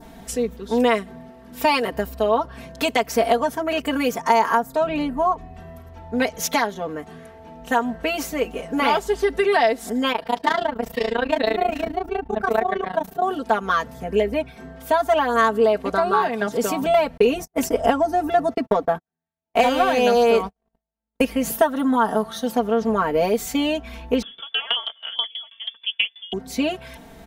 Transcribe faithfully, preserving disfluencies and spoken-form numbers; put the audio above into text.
Τους. Ναι, φαίνεται αυτό. Κοίταξε, εγώ θα είμαι ειλικρινής. Ε, αυτό λίγο με σκιάζομαι. Θα μου πεις, ναι. Πρόσεχε τι λες. Ναι, κατάλαβες τι εννοώ, γιατί, γιατί δεν βλέπω καθόλου, καθόλου τα μάτια. Δηλαδή, θα ήθελα να βλέπω ε, τα μάτια. Εσύ βλέπεις, εσύ, εγώ δεν βλέπω τίποτα. Καλό ε, είναι αυτό. Η Χρυσή Σταυρή μου, ο Χρυσός Σταυρός μου αρέσει. Η...